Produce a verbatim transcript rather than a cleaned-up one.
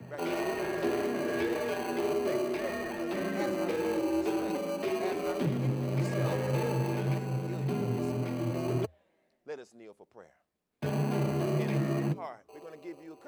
Let us kneel for prayer. In your heart, we're going to give you a